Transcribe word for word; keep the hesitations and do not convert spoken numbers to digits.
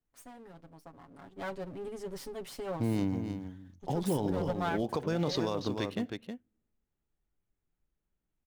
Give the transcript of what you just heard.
sevmiyordum o zamanlar. Ya diyorum İngilizce dışında bir şey olsun. Hmm. Allah Allah. O kafaya nasıl vardın peki? Peki?